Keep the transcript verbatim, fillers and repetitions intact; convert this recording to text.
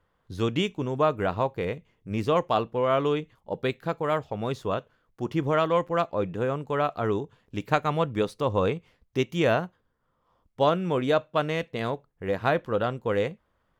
যদি কোনোবা গ্ৰাহকে নিজৰ পাল-পৰালৈ অপেক্ষা কৰাৰ সময়ছোৱাত পুথিভঁৰালৰ পৰা অধ্যয়ন কৰা আৰু লিখা কামত ব্যস্ত হয়, তেতিয়া পন মৰিয়াপ্পানে তেওঁক ৰেহাই প্ৰদান কৰে।